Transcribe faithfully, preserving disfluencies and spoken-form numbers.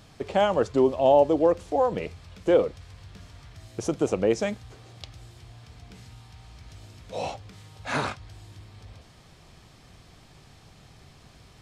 The camera's doing all the work for me. Dude, isn't this amazing? Oh, ha.